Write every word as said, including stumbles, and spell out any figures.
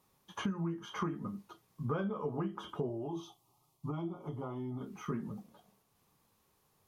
two weeks treatment, then a week's pause, then again treatment.